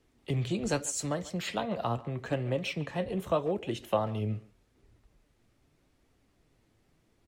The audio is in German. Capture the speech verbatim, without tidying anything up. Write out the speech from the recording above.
Im Gegensatz zu manchen Schlangenarten können Menschen kein Infrarotlicht wahrnehmen.